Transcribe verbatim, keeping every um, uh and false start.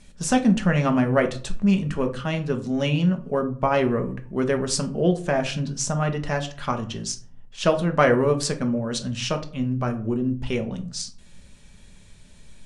The second turning on my right took me into a kind of lane or by-road where there were some old-fashioned, semi-detached cottages, sheltered by a row of sycamores and shut in by wooden palings.